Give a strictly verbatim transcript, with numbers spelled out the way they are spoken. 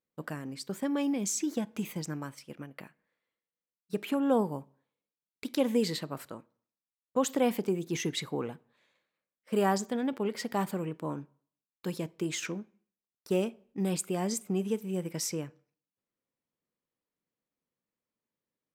το κάνεις. Το θέμα είναι εσύ γιατί θες να μάθεις γερμανικά. Για ποιο λόγο. Τι κερδίζεις από αυτό. Πώς τρέφεται η δική σου η ψυχούλα. Χρειάζεται να είναι πολύ ξεκάθαρο λοιπόν το γιατί σου και να εστιάζεις την ίδια τη διαδικασία.